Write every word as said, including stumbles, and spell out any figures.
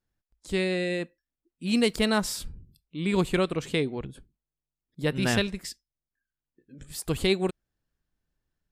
Και είναι και ένας λίγο χειρότερος Hayward. Γιατί ναι. οι Celtics στο Hayward